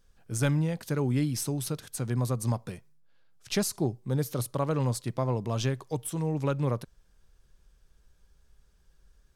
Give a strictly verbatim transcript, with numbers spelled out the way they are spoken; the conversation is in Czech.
Země, kterou její soused chce vymazat z mapy. V Česku ministr spravedlnosti Pavel Blažek odsunul v lednu ratifikaci